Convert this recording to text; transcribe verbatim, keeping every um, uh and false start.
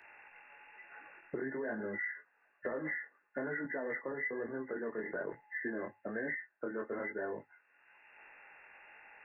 Situem-nos, doncs, en a jutjar les coses solament per allò que es veu, sinó, a més, per allò que no es veu.